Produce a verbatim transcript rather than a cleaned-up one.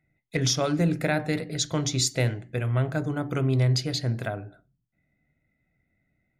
El sòl del cràter és consistent, però manca d'una prominència central.